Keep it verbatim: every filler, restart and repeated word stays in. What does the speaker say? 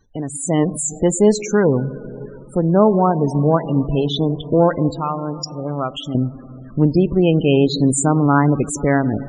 In a sense, this is true, for no one is more impatient or intolerant of interruption when deeply engaged in some line of experiment